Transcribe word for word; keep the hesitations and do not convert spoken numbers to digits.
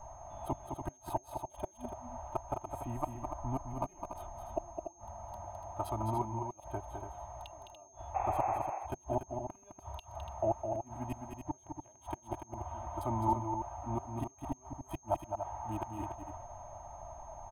dass er nur nur das dass er und wie die wie die dass er nur nur nur wieder wieder